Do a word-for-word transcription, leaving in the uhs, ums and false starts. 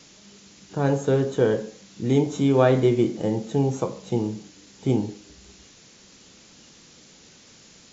Tan Ser Cher Lim Chee Wai David and Chng Seok Tin Tin